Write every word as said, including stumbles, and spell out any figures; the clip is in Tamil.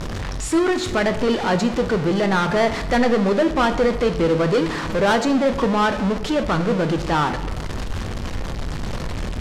சூரஜ் படத்தில் அஜித்துக்கு வில்லனாக தனது முதல் பாத்திரத்தை பெறுவதில் ராஜேந்திர குமார் முக்கிய பங்கு வகித்தார்.